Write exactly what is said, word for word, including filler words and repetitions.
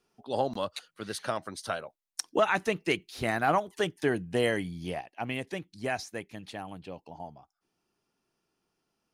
Oklahoma for this conference title? Well, I think they can. I don't think they're there yet. I mean, I think, yes, they can challenge Oklahoma.